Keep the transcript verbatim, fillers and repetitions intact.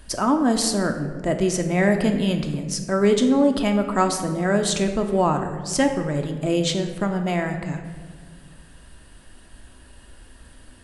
It's almost certain that these American Indians originally came across the narrow strip of water separating Asia from America.